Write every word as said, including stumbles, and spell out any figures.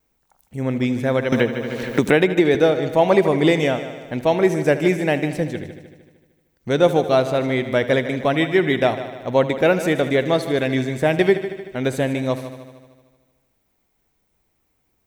Human beings have attempted to predict the weather informally for millennia and formally since at least the nineteenth century. Weather forecasts are made by collecting quantitative data about the current state of the atmosphere and using scientific understanding of